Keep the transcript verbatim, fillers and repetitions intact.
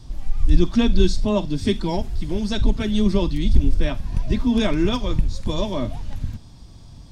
et le club de sport de Fécamp qui vont vous accompagner aujourd'hui, qui vont faire découvrir leur sport.